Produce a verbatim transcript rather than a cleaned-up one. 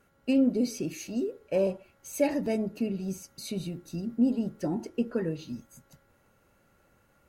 Une de ses filles est Servenkelis Suzuki, militante écologiste.